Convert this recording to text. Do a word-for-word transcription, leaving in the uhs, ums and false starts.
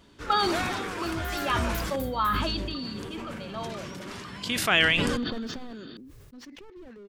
มึงมึงเตรียมตัวให้ดีที่สุดในโลก Keep firing